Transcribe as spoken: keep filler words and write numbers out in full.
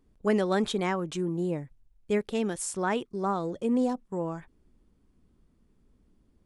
When the luncheon hour drew near, there came a slight lull in the uproar.